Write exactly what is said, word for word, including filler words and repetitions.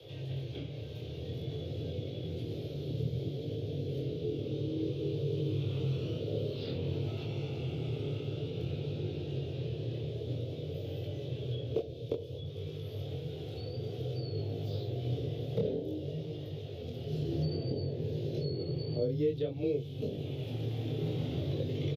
और ये जम्मू